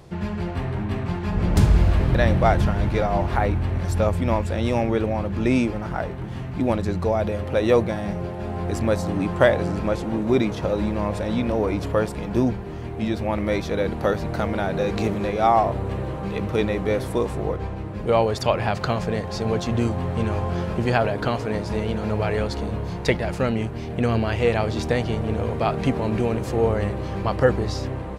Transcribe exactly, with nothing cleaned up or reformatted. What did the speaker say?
It ain't about trying to get all hype and stuff, you know what I'm saying? You don't really want to believe in the hype. You want to just go out there and play your game. As much as we practice, as much as we with each other, you know what I'm saying? You know what each person can do. You just want to make sure that the person coming out there giving their all and putting their best foot forward. We always taught to have confidence in what you do. You know, if you have that confidence, then you know nobody else can take that from you. You know, in my head, I was just thinking, you know, about the people I'm doing it for and my purpose.